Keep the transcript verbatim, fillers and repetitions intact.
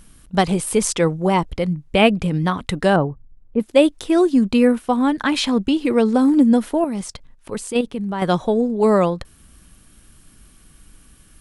But his sister wept and begged him not to go. "If they kill you, dear fawn, I shall be here alone in the forest, forsaken by the whole world."